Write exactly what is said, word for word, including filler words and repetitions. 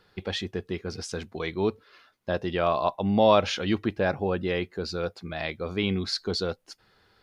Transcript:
népesítették az összes bolygót, tehát így a, a Mars, a Jupiter holdjai között, meg a Vénusz között